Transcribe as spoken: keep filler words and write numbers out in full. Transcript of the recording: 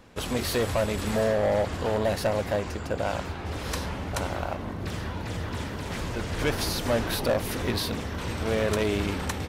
Let me see if I need more or less allocated to that. Um, the drift smoke stuff isn't really